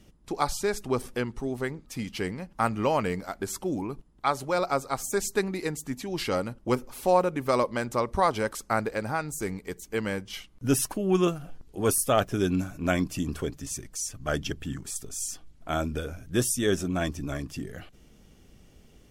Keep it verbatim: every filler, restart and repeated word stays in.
To assist with improving teaching and learning at the school, as well as assisting the institution with further developmental projects and enhancing its image. The school was started in nineteen twenty-six by J P Eustace, and uh, this year is the ninety-ninth year.